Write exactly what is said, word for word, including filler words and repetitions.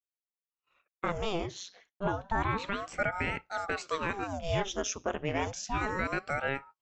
A més, l'autora es va informar investigant en guions de supervivència a la natura.